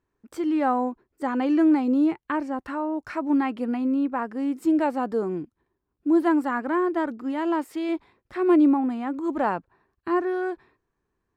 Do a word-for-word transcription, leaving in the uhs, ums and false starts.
थिलिआव जानाय लोंनायनि आरजाथाव खाबु नागिरनायनि बागै जिंगा जादों। मोजां जाग्रा आदार गैयालासे खामानि मावनाया गोब्राब आरो